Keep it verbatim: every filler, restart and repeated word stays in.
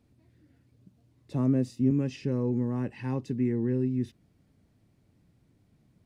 Thomas, you must show Marat how to be a really useful